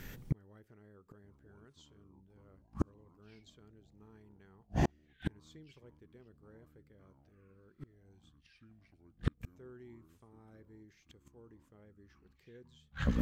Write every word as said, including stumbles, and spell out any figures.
My wife and I are grandparents, and uh, our little grandson is nine now. And it seems like the demographic out there is thirty-five-ish to forty-five-ish with kids.